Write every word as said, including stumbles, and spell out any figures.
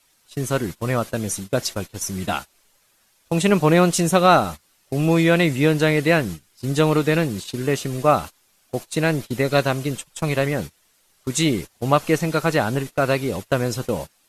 친서를 보내왔다면서 이같이 밝혔습니다. 통신은 보내온 친서가 국무위원회 위원장에 대한 진정으로 되는 신뢰심과 복진한 기대가 담긴 초청이라면 굳이 고맙게 생각하지 않을 까닭이 없다면서도